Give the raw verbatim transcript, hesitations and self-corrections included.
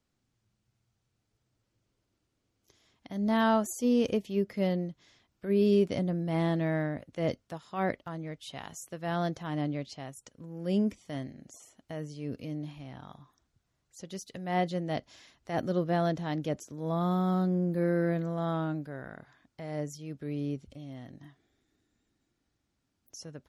And now see if you can breathe in a manner that the heart on your chest, the Valentine on your chest, lengthens as you inhale. So just imagine that that little Valentine gets longer and longer as you breathe in. So the